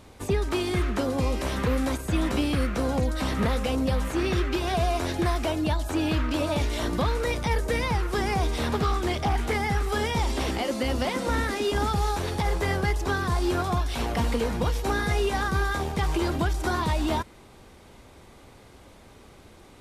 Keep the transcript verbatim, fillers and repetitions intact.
Уносил беду, уносил беду, нагонял тебе, нагонял тебе. Волны эр дэ вэ, волны эр дэ вэ, эр дэ вэ мое, эр дэ вэ твое, как любовь моя, как любовь твоя.